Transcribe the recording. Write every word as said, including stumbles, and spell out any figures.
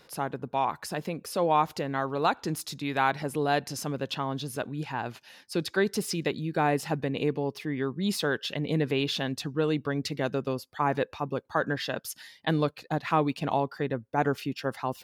outside of the box. I think so often our reluctance to do that has led to some of the challenges that we have. So it's great to see that you guys have been able, through your research and innovation, to really bring together those private-public partnerships and look at how we can all create a better future of health